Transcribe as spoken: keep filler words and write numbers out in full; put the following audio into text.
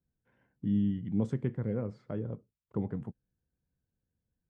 Y no sé qué carreras haya como que